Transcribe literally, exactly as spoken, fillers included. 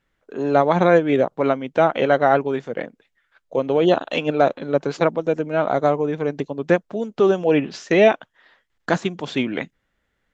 la barra de vida por la mitad, él haga algo diferente. Cuando vaya en la, en la tercera parte del terminal, haga algo diferente. Y cuando esté a punto de morir, sea casi imposible